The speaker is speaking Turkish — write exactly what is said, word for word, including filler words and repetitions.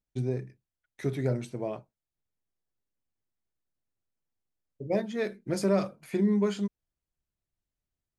de kötü gelmişti bana. Bence mesela filmin başında